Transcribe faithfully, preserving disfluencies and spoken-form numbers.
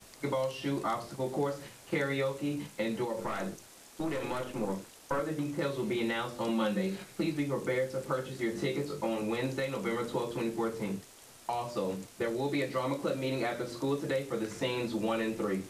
basketball shoe, obstacle course, karaoke, and door prizes, food, and much more. Further details will be announced on Monday. Please be prepared to purchase your tickets on Wednesday, November twelfth, twenty fourteen. Also, there will be a drama club meeting after school today for the scenes one and three.